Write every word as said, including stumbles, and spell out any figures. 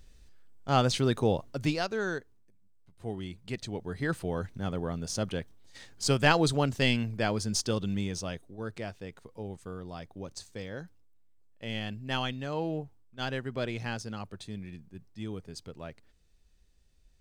Oh, that's really cool. The other, before we get to what we're here for, now that we're on this subject, so that was one thing that was instilled in me is like work ethic over like what's fair. And now I know not everybody has an opportunity to deal with this, but like